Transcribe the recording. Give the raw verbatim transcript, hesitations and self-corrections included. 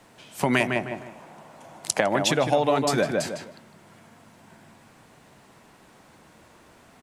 For men. Okay, I want you to hold on to that.